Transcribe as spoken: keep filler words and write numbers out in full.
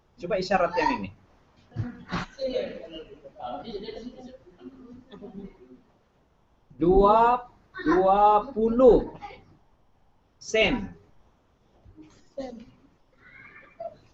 Coba isyarat yang ini. Dua dua puluh sen.